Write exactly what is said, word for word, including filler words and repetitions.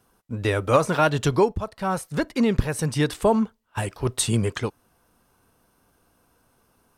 Der Börsenradio To Go Podcast wird Ihnen präsentiert vom Heiko Theme Club.